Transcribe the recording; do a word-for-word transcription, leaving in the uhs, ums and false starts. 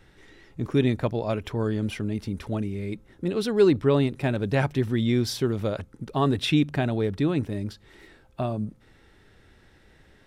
including a couple auditoriums from nineteen twenty-eight. I mean, it was a really brilliant kind of adaptive reuse, sort of a on-the-cheap kind of way of doing things. Um,